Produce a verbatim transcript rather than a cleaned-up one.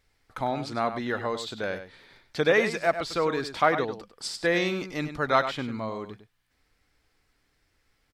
Combs, and I'll be your host today. Today's episode is titled Staying in Production Mode.